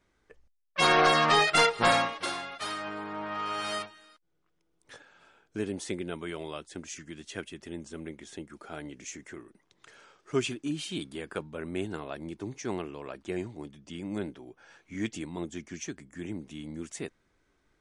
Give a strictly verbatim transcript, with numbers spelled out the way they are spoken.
Let him sing number yongla some sugar the chapter in something to sing you can you sugar. Roshil Ishi Yaka Barmena la Nidong Chong Lola Gang to Ding Wendu, Yuti Mangzu Kuchuk Gurim di Nurset.